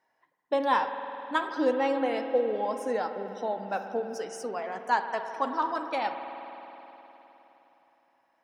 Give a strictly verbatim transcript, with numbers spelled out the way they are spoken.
เป็นแบบนั่งพื้นแม่งเลยปูเสื่อปูพรมแบบพรมสวยๆแล้วจัดแต่คนเฒ่าคนแก่